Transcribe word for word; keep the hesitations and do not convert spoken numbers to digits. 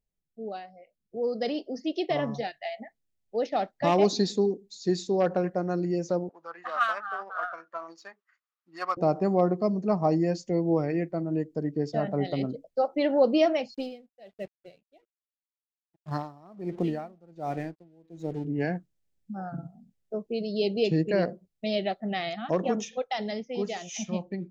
हुआ है, वो उधर ही उसी की तरफ हाँ जाता है ना, वो हाँ, शॉर्टकट है। वो शिशु शिशु अटल टनल ये सब उधर ही हाँ जाता है, हाँ तो हाँ। अटल टनल से ये बताते हैं वर्ल्ड का मतलब हाईएस्ट वो है ये टनल एक तरीके से, अटल टनल है, टनल। तो फिर वो भी हम एक्सपीरियंस कर सकते हैं क्या? हाँ हाँ बिल्कुल यार, उधर जा रहे हैं तो वो तो जरूरी है। हाँ, तो फिर ये भी ठीक है। एक्सपीरियंस में रखना है हाँ, और कि कुछ हमको टनल से ही कुछ जाना है। शॉपिंग